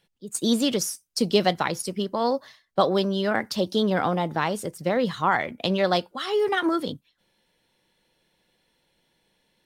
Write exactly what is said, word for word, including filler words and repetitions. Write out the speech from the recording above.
it's easy to to give advice to people, but when you're taking your own advice, it's very hard. And you're like, why are you not moving?